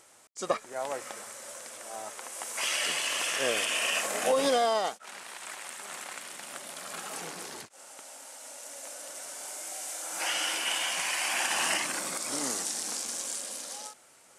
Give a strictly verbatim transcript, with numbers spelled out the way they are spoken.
知道。野外式啊。ええ。多いね。